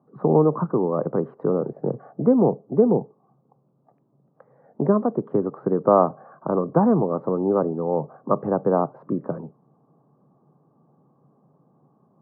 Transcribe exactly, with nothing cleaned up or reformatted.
相応の覚悟がやっぱり必要なんですね。でも、でも、頑張って継続すれば、あの、誰もがそのに割の、まあ、ペラペラスピーカーに